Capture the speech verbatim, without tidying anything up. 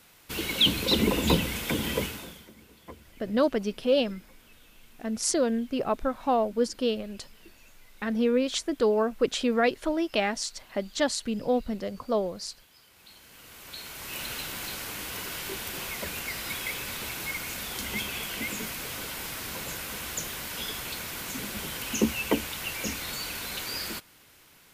But nobody came, and soon the upper hall was gained, and he reached the door which he rightfully guessed had just been opened and closed.